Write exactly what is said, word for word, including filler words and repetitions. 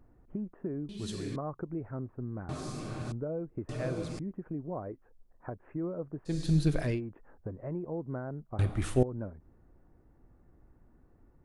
He too was a remarkably handsome man, and though his hair was beautifully white, had fewer of the symptoms of age than any old man I had before known.